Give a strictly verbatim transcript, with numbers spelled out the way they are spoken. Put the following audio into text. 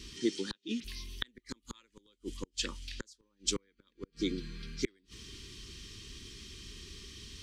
people happy and become part of a local culture. That's what I enjoy about working here.